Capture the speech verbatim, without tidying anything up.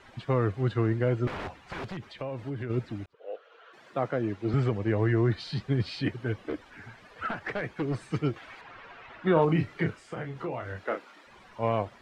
高尔夫球应该是最近高尔夫球的主轴，大概也不是什么聊游戏那些的，大概都是妙丽跟三怪啊，干，好不好？